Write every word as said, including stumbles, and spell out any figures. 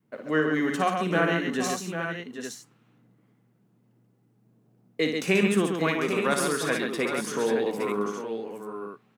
where we were talking about it and just, about it and just it came to a point where the wrestlers had to take control over